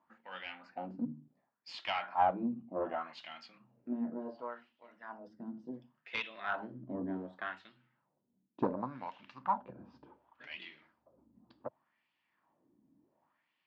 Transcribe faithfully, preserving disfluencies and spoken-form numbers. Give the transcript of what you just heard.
Oregon, Wisconsin. Scott Haddon, Oregon, Wisconsin. Matt Resdorf, Oregon, Wisconsin. Cadel Allen, Oregon, Wisconsin. Gentlemen, welcome to the podcast. Thank you.